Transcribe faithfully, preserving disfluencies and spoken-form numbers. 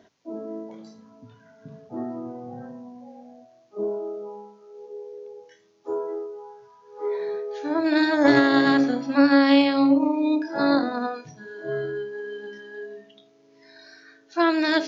From the life of my own comfort, from the